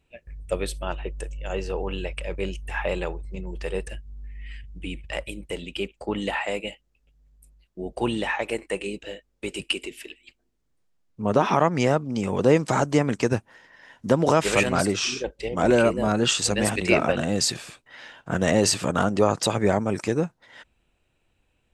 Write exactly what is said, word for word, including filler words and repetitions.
طب اسمع الحتة دي، عايز اقول لك قابلت حالة واتنين وتلاتة. بيبقى انت اللي جايب كل حاجة، وكل حاجة انت جايبها بتتكتب في القايمة. ما ده حرام يا ابني، هو ده ينفع حد يعمل كده؟ ده يا مغفل، باشا ناس كتيرة معلش بتعمل معل- كده معلش وناس سامحني، لا بتقبل. انا اسف. انا اسف، انا عندي واحد صاحبي عمل كده.